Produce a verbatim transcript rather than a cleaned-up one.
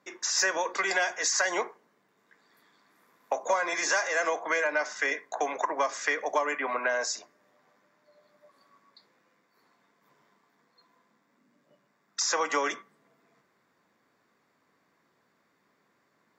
Sebo tulina essanyu okwaniriza era n'okubeera naffe ku mukulu gwaffe ogwa Radio Munansi. Sebo Joli